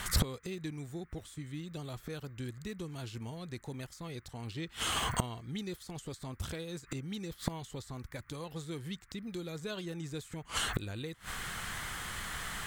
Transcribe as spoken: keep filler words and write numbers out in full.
est de nouveau poursuivi dans l'affaire de dédommagement des commerçants étrangers en mille neuf cent soixante-treize et mille neuf cent soixante-quatorze, victimes de la zarianisation. La lettre